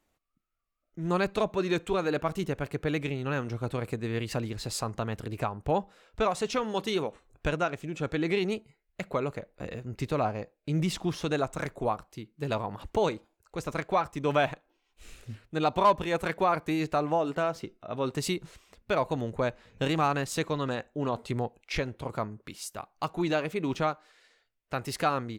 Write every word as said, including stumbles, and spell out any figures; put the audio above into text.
non è troppo di lettura delle partite, perché Pellegrini non è un giocatore che deve risalire sessanta metri di campo, però se c'è un motivo per dare fiducia a Pellegrini è quello che è un titolare indiscusso della tre quarti della Roma. Poi questa tre quarti dov'è? Nella propria tre quarti talvolta? Sì, a volte sì, però comunque rimane secondo me un ottimo centrocampista a cui dare fiducia. Tanti scambi,